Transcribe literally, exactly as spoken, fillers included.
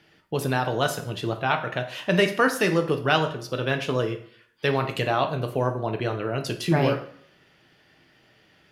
was an adolescent when she left Africa. And they first they lived with relatives, but eventually they wanted to get out, and the four of them wanted to be on their own. So two right. were